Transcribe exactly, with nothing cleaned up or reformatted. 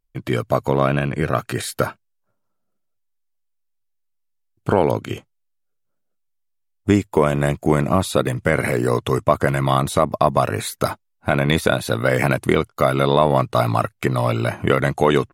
Työpakolainen Irakista. Prologi. Viikko ennen kuin Assadin perhe joutui pakenemaan Sab-Abarista, hänen isänsä vei hänet vilkkaille lauantaimarkkinoille, joiden kojut